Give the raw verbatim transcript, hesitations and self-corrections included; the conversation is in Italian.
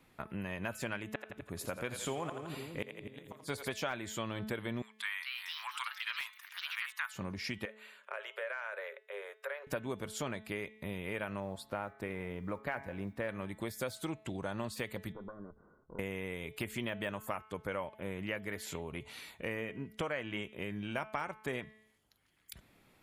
nazionalità di questa persona. E le forze speciali sono intervenute molto rapidamente, per la verità sono riuscite a liberare eh, trentadue persone che eh, erano state bloccate all'interno di questa struttura. Non si è capito bene Eh, che fine abbiano fatto però eh, gli aggressori. eh, Torelli, eh, la parte